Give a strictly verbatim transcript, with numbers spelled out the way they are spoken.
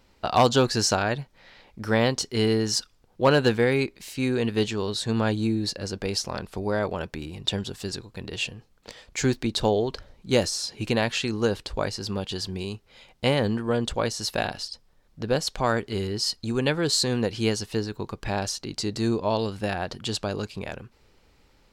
all jokes aside, Grant is one of the very few individuals whom I use as a baseline for where I want to be in terms of physical condition. Truth be told, yes, he can actually lift twice as much as me and run twice as fast. The best part is, you would never assume that he has a physical capacity to do all of that just by looking at him.